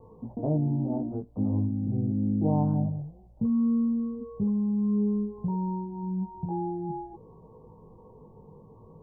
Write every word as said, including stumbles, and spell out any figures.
and never told me why.